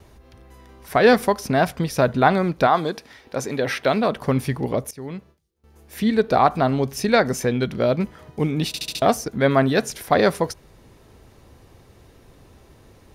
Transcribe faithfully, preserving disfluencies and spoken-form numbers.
Firefox nervt mich seit langem damit, dass in der Standardkonfiguration viele Daten an Mozilla gesendet werden und nicht das, wenn man jetzt Firefox